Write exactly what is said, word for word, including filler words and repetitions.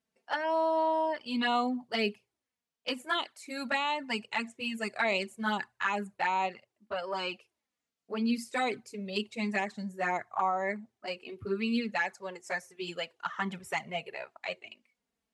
uh, you know, like, it's not too bad. Like, X P is like, alright, it's not as bad, but, like, when you start to make transactions that are, like, improving you, that's when it starts to be, like, one hundred percent negative, I think.